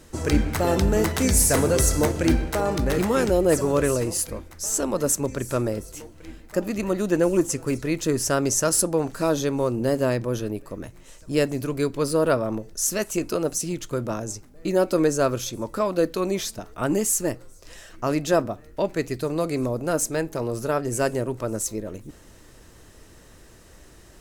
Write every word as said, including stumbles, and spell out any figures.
Pri pameti, samo da smo pri pameti. I moja nana je govorila isto, samo da smo pri pameti. Kad vidimo ljude na ulici koji pričaju sami sa sobom, kažemo ne daj Bože nikome. Jedni druge upozoravamo, sve ti je to na psihičkoj bazi. I na tome završimo, kao da je to ništa, a ne sve. Ali džaba, opet je to mnogima od nas mentalno zdravlje zadnja rupa na svirali.